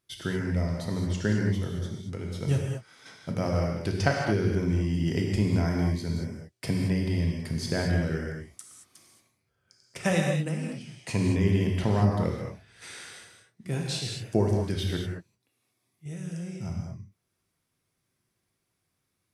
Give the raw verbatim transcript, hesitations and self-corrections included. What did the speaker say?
streamed on some of the streaming services, but it's a, yeah. about a detective in the eighteen nineties in the Canadian constabulary. Canadian? Canadian, Toronto. Gotcha. Fourth District. Yeah. Um,